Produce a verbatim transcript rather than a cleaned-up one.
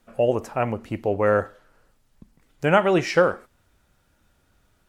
all the time with people where they're not really sure.